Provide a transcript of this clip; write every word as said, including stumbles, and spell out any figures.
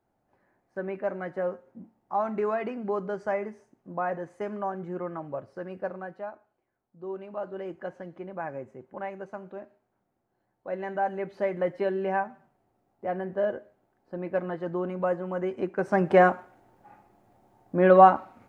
समीकरणाच्या on dividing both the sides by the same non zero number, समीकरणाच्या दोन्ही बाजूला एका संख्येने भागायचे. पुन्हा एकदा सांगतोय, पहिल्यांदा लेफ्ट साइडला चल लिहा, त्यानंतर समीकरणाच्या दोन्ही बाजूमध्ये एक संख्या मिळवा,